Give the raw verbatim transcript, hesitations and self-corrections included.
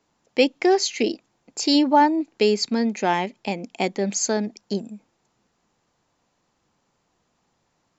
Baker Street T one Basement Drive and Adamson Inn